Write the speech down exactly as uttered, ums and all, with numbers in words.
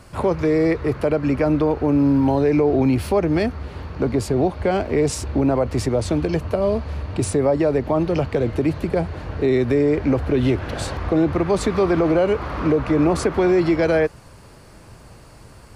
Lejos de estar aplicando un modelo uniforme, lo que se busca es una participación del Estado que se vaya adecuando a las características eh, de los proyectos, con el propósito de lograr lo que no se puede llegar a